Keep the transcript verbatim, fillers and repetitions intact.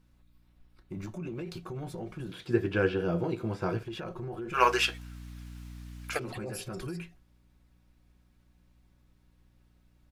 Et du coup, les mecs, ils commencent, en plus de tout ce qu'ils avaient déjà à gérer avant, ils commencent à réfléchir à comment réduire leurs déchets. Tu vois, donc quand ils achètent un truc,